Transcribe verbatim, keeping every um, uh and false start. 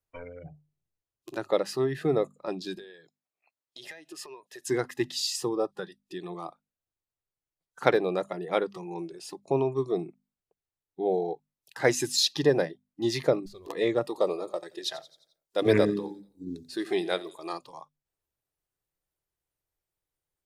へえ。だからそういう風な感じで、意外とその哲学的思想だったりっていうのが彼の中にあると思うんで、そこの部分を解説しきれないにじかんのその映画とかの中だけじゃダメだと、そういう風になるのかなとは